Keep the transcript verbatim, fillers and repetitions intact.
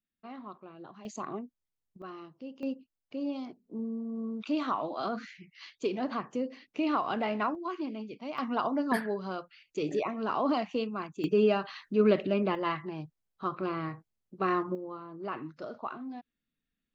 Á, hoặc là lẩu hải sản. Và cái cái cái ừm, khí hậu ở chị nói thật chứ khí hậu ở đây nóng quá cho nên chị thấy ăn lẩu nó không phù hợp. Chị chỉ ăn lẩu ha, khi mà chị đi ờ, du lịch lên Đà Lạt nè, hoặc là vào mùa lạnh cỡ khoảng